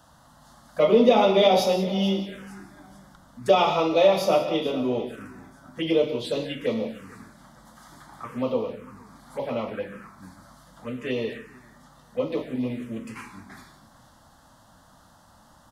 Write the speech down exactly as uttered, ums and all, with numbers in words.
kabrin jahanga ya sanji jahanga ya sate dando hijira to sanji kemo akuma to wala ko kana bule wonte wonte kunun kuti